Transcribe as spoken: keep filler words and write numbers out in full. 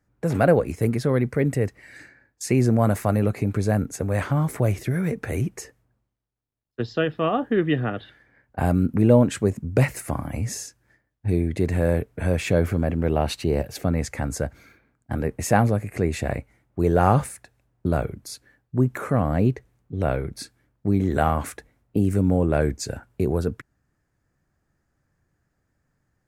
Doesn't matter what you think, it's already printed. Season one of Funny Looking Presents, and we're halfway through it, Pete. So, so far, who have you had? Um, we launched with Beth Fies, who did her, her show from Edinburgh last year. It's Funny as Cancer. And it, it sounds like a cliche. We laughed loads. We cried loads. We laughed even more loadser. It was a